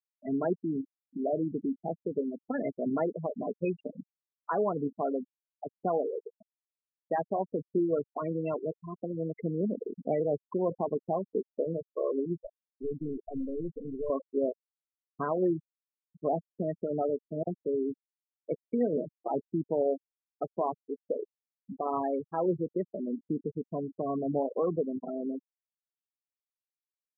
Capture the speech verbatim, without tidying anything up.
and might be ready to be tested in the clinic and might help my patients, I want to be part of accelerating it. That's also true of finding out what's happening in the community, right? Our School of Public Health is famous for a reason. We do amazing work with how is breast cancer and other cancers experienced by people across the state, by how is it different in people who come from a more urban environment